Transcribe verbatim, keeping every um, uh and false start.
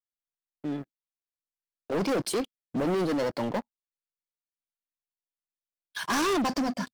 응. 어디였지? 몇 년 전에 갔던 거? 아, 맞다, 맞다.